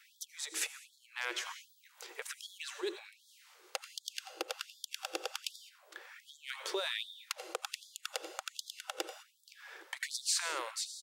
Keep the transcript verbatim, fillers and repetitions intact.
music feel natural. If the key is written, you play because it sounds